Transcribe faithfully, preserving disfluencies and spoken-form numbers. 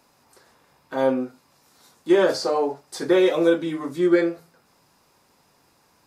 And yeah, so today I'm going to be reviewing